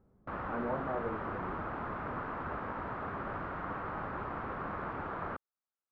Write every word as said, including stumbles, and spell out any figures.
I'm on my way to the